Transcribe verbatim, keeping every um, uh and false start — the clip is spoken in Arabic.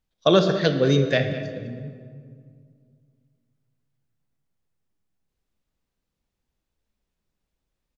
خلاص الحقبة دي انتهت.